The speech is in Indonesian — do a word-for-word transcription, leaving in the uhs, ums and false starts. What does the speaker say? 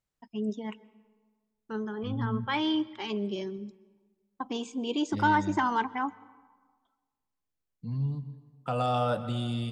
Avenger. Nontonin hmm. sampai ke Endgame. Tapi sendiri suka nggak yeah, yeah. sih sama Marvel? Hmm, kalau di